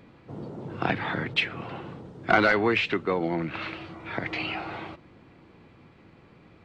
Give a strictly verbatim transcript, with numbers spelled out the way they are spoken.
I've hurt you, and I wish to go on hurting you.